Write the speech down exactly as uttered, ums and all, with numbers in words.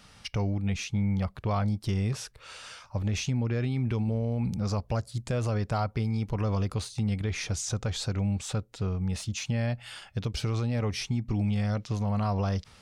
čtou dnešní aktuální tisk. A v dnešním moderním domu zaplatíte za vytápění podle velikosti někde šest set až sedm set měsíčně. Je to přirozeně roční průměr, to znamená v létě